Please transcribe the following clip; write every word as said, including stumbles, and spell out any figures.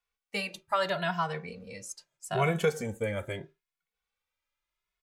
they probably don't know how they're being used. So one interesting thing, I think,